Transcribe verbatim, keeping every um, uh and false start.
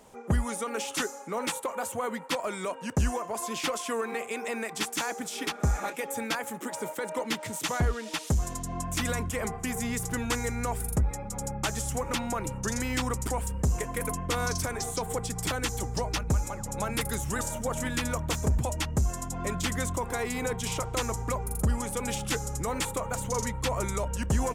We was on the strip, non-stop, that's why we got a lot. You, you weren't busting shots, you're on the internet just typing shit. I get to knifing pricks, the feds got me conspiring. T-Line getting busy, it's been ringing off. I just want the money, bring me all the profit. Get, get the burn, turn it soft, watch it turn it to rock. My, my, my niggas wristwatch really locked off the pop. And jiggers, cocaine, just shut down the block. We was on the strip, non-stop, that's why we got a lot. You, you